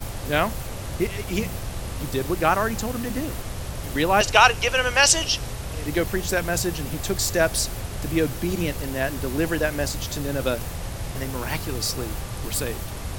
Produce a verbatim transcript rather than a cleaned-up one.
You know, he, he, he did what God already told him to do. He realized God had given him a message. He had to go preach that message, and he took steps to be obedient in that and deliver that message to Nineveh, and they miraculously were saved.